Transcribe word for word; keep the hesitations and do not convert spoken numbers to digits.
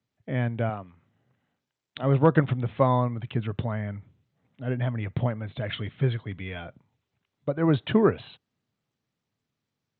And um, I was working from the phone when the kids were playing. I didn't have any appointments to actually physically be at. But there was tourists